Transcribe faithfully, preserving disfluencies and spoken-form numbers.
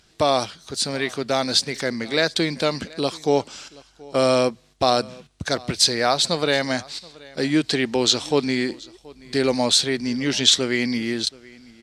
pa, kot sem rekel, danes nekaj megle tu in tam lahko, pa kar precej jasno vreme. Jutri bo v zahodni, deloma v srednji in južni Sloveniji